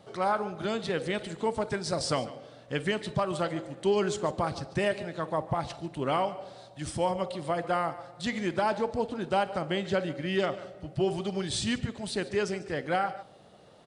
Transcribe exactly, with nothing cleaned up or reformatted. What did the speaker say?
Claro, um grande evento de confraternização. Evento para os agricultores, com a parte técnica, com a parte cultural, de forma que vai dar dignidade e oportunidade também de alegria para o povo do município e, com certeza, integrar